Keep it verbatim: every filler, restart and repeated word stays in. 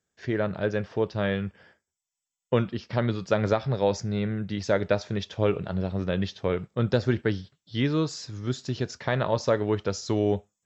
Fehlern, all seinen Vorteilen. Und ich kann mir sozusagen Sachen rausnehmen, die ich sage, das finde ich toll und andere Sachen sind halt nicht toll. Und das würde ich bei Jesus, wüsste ich jetzt keine Aussage, wo ich das so